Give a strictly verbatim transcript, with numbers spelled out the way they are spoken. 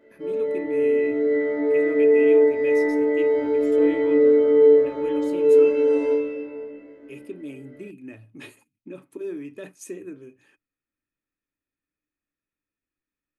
A mí lo que me, que es lo que te digo que me hace sentir como que soy un, el abuelo Simpson, es que me indigna. No puedo evitar ser